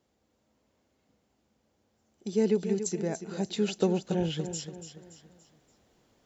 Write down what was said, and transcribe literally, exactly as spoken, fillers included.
я люблю тебя хочу чтобы прожить